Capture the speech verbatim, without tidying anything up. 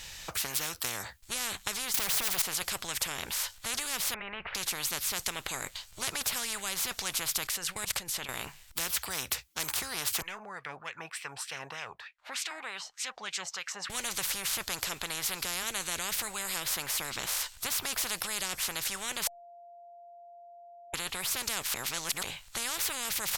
options out there. Yeah, I've used their services a couple of times. They do have some unique features that set them apart. Let me tell you why Zip Logistics is worth considering. That's great. I'm curious to know more about what makes them stand out. For starters, Zip Logistics is one of the few shipping companies in Guyana that offer warehousing service. This makes it a great option if you want to or send out fair delivery. They also offer